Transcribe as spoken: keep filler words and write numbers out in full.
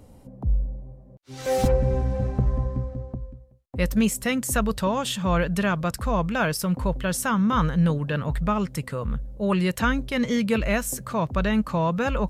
Ett misstänkt sabotage har drabbat kablar som kopplar samman Norden och Baltikum. Oljetanken Eagle S kapade en kabel och